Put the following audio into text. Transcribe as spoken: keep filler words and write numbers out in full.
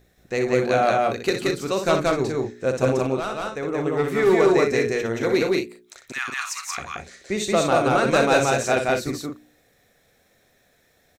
They would, uh, uh, the kids, kids would still come, come to the Talmud. Talmud. They would only review what they did during the week. Now, that's why.